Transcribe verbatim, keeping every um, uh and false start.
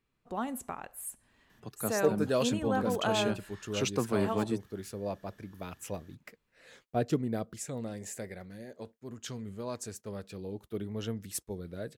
blind spots. Podcastem. So, ďalším podcastom budete počúvať dneska, ktorý sa volá Patrik Václavík. Paťo mi napísal na Instagrame, odporučil mi veľa cestovateľov, ktorých môžem vyspovedať